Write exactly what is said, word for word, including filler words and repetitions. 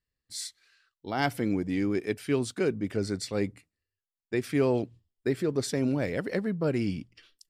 laughing with you, it feels good because it's like they feel they feel the same way. Every, everybody